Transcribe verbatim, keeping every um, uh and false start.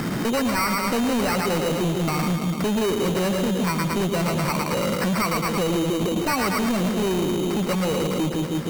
如果你要深入了解一个地方，就是我觉得市场是一个很好的、很好的切入点。像我之前是去中国有去，